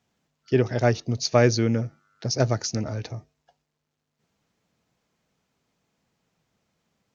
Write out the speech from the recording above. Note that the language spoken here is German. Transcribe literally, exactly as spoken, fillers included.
Jedoch erreichten nur zwei Söhne das Erwachsenenalter.